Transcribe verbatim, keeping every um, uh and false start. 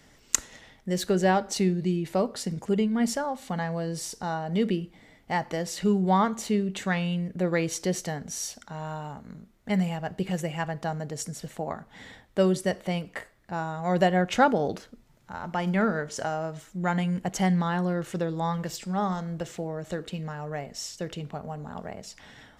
This goes out to the folks, including myself when I was a newbie at this, who want to train the race distance, um, and they haven't because they haven't done the distance before. Those that think uh, or that are troubled uh, by nerves of running a ten miler for their longest run before a thirteen mile race, thirteen point one mile race,